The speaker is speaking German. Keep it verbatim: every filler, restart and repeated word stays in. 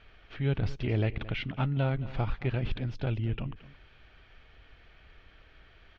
für dass die elektrischen Anlagen fachgerecht installiert und